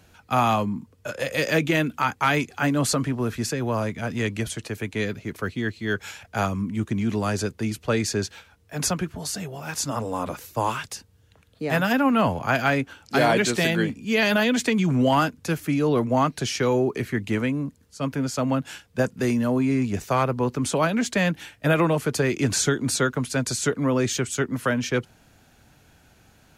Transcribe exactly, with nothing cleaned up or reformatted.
Um, again, I, I, I know some people, if you say, well, I got you a gift certificate for here, here, um, you can utilize it these places. And some people will say, well, that's not a lot of thought. Yeah. And I don't know. I I, yeah, I understand. I yeah, and I understand you want to feel or want to show if you're giving something to someone that they know you, you thought about them. So I understand. And I don't know if it's a in certain circumstances, certain relationships, certain friendships.